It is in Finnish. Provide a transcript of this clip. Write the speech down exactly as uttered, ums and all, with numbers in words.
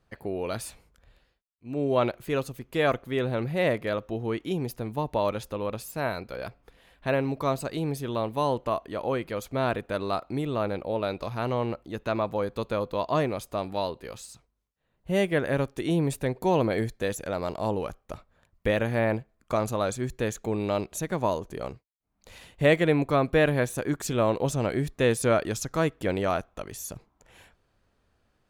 Kuules. Muuan filosofi Georg Wilhelm Hegel puhui ihmisten vapaudesta luoda sääntöjä. Hänen mukaansa ihmisillä on valta ja oikeus määritellä, millainen olento hän on, ja tämä voi toteutua ainoastaan valtiossa. Hegel erotti ihmisten kolme yhteiselämän aluetta: perheen, kansalaisyhteiskunnan sekä valtion. Hegelin mukaan perheessä yksilö on osana yhteisöä, jossa kaikki on jaettavissa.